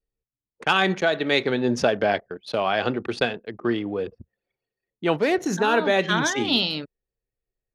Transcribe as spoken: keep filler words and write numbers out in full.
Keim tried to make him an inside backer, so I a hundred percent agree with you know, Vance is not a Oh, bad DC. Keim.